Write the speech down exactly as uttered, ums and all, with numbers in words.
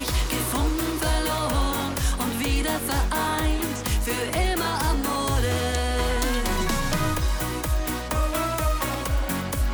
gefunden, verloren und wieder vereint, für immer am Boden.